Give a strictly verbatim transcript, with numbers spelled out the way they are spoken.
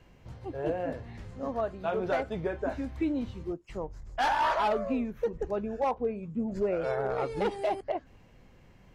Eh. Nobody. That means I still get that. If you finish, you go chop. I'll give you food for the work where you do well. Uh,